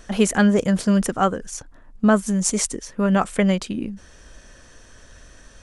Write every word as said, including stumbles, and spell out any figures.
He's under the influence of others, mothers and sisters who are not friendly to you.